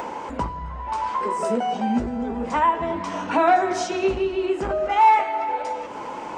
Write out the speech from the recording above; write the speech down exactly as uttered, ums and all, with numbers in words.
'Cause if you haven't heard, she's a